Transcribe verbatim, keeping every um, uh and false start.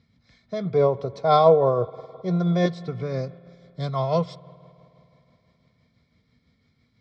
and built a tower in the midst of it, and also